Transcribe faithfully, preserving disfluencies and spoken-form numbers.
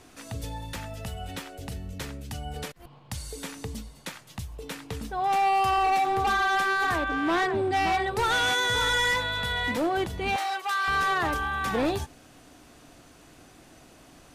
सोमवार, मंगलवार, बुधवार,